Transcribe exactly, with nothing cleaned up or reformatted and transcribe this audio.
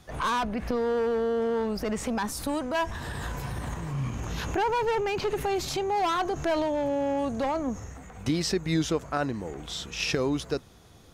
hábitos, ele se masturba. Provavelmente ele foi estimulado pelo dono. This abuse of animals shows that